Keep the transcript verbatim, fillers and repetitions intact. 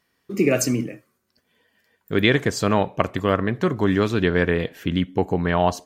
tutti, grazie mille. Devo dire che sono particolarmente orgoglioso di avere Filippo come ospite